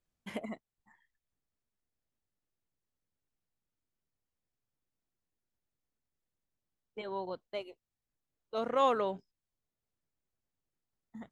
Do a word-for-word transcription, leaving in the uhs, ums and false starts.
De Bogotá. Los rolos.